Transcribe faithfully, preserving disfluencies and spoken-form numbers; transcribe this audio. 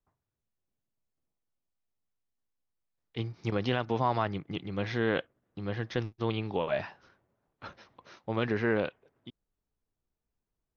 诶，你们竟然不放吗？你你你们是你们是正宗英国哎，我们只是